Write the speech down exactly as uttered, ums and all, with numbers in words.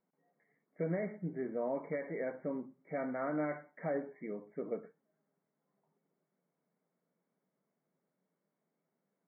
Zur nächsten Saison kehrte er zum Ternana Calcio zurück.